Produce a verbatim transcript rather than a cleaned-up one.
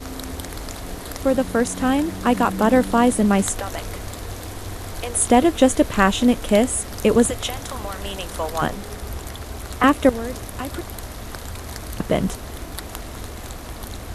For the first time, I got butterflies in my stomach. Instead of just a passionate kiss, it was a gentle, more meaningful one. Afterward, I pre- happened.